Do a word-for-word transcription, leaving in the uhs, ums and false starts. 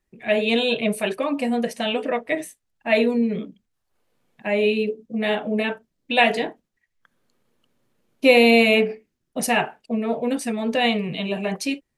Ahí en, en Falcón, que es donde están los Roques, hay un, hay una, una playa que, o sea, uno, uno se monta en, en las lanchitas